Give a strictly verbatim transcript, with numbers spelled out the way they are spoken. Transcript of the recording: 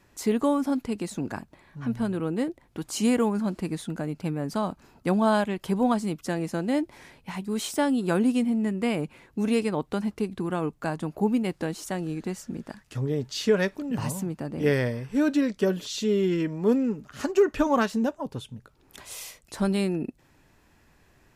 즐거운 선택의 순간, 한편으로는 또 지혜로운 선택의 순간이 되면서 영화를 개봉하신 입장에서는 야, 요 시장이 열리긴 했는데 우리에겐 어떤 혜택이 돌아올까 좀 고민했던 시장이기도 했습니다. 경쟁이 치열했군요. 맞습니다. 네. 예, 헤어질 결심은 한 줄 평을 하신다면 어떻습니까? 저는